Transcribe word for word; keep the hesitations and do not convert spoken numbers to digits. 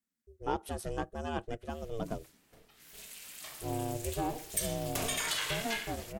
Ne yapacaksın? Senin aklına ne var? Ne planladın bakalım? Ee, güzel. Ee, şöyle yaparız ya.